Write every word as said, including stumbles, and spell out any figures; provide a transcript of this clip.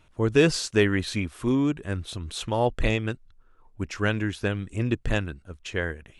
For this they receive food and some small payment, which renders them independent of charity.